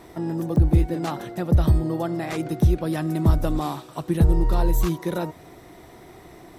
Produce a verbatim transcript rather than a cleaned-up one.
නුඹගේ වේදනා නැවත හමු නොවන්න ඇයිද කීප යන්නේ මදමා අපි රැඳුණු කාලේ සිහි කරද්දී